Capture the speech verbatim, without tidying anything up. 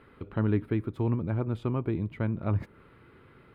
The Premier League FIFA tournament they had in the summer, beating Trent Alex